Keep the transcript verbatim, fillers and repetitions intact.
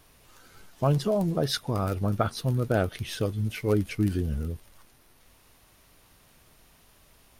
Faint o onglau sgwâr mae baton y ferch isod yn troi trwyddyn nhw?